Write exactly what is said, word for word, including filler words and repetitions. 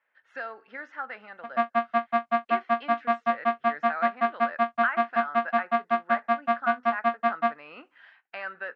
So here's how they handled it. If interested, here's how I handled it. I found that I could directly contact the company and that